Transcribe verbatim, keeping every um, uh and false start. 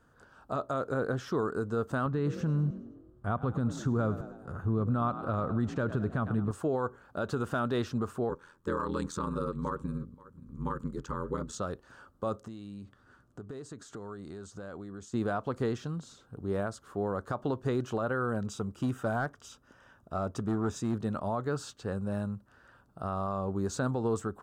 Uh, uh, uh, sure. The foundation applicants who have uh, who have not uh, reached out to the company before, uh, to the foundation before, there are links on the Martin Martin Guitar website. But the the basic story is that we receive applications. We ask for a couple of page letter and some key facts uh, to be received in August, and then uh, we assemble those requests